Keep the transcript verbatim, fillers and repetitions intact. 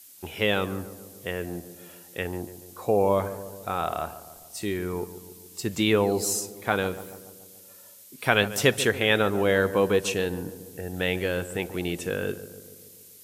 him and and Kor uh, to to deals kind of kind of tips your hand on where Bobic and, and Manga think we need to